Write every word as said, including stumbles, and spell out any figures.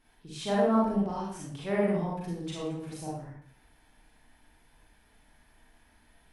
He shut him up in a box and carried him home to the children for supper.